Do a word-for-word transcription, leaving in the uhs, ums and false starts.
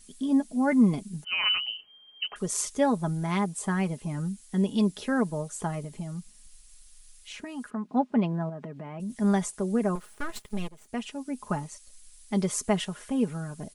The inordinate was still the mad side of him, and the incurable side of him shrank from opening the leather bag unless the widow first made a special request and a special favor of it.